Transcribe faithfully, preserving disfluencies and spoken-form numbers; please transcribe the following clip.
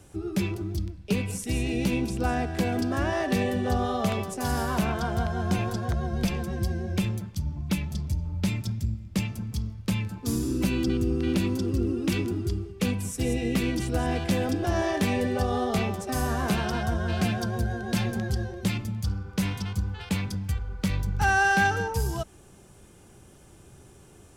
It seems like a mighty long time. Ooh, it seems like a mighty long time. Oh.